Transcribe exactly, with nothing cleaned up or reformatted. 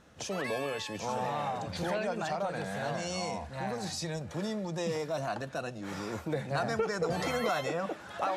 춤을 너무 열심히 추세요. 아, 주원이 아주 잘하네. 아니, 김동수 씨는 본인 무대가 잘 안 됐다는 이유로 네. 남의 무대에 너무 끼는 거 아니에요? 아,